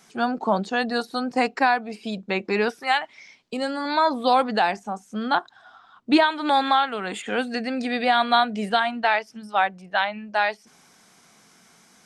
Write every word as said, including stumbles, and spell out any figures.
kontrol ediyorsun. Tekrar bir feedback veriyorsun. Yani inanılmaz zor bir ders aslında. Bir yandan onlarla uğraşıyoruz. Dediğim gibi bir yandan design dersimiz var. Design dersi